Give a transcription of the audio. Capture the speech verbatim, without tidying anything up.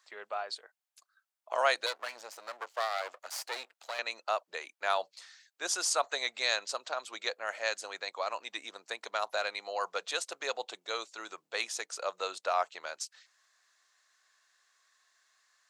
to your advisor. All right, that brings us to number five, estate planning update. Now, this is something, again, sometimes we get in our heads and we think, well, I don't need to even think about that anymore. But just to be able to go through the basics of those documents,